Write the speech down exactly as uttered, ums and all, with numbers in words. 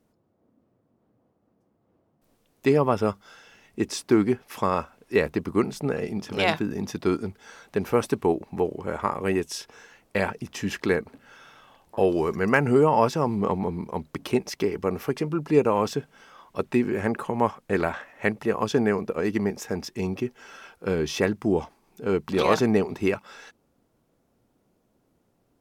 Det her var så et stykke fra, ja, det begyndelsen af Indtil vanvid, ja. Indtil døden. Den første bog, hvor Harriet er i Tyskland. Og, men man hører også om, om, om, om bekendtskaberne. For eksempel bliver der også, og det, han kommer, eller han bliver også nævnt, og ikke mindst hans enke, øh, Schalburg, øh, bliver ja. også nævnt her.